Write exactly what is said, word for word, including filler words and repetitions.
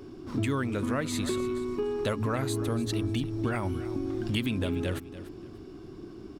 During the dry season, their grass turns a deep brown, giving them their